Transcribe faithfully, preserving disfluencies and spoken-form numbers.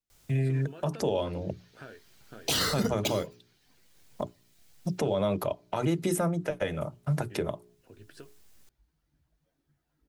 えー、それとあとはあの、はいはいはいはいはい。あ、あとはなんか揚げピザみたいな、なんだっけな。揚げピザ。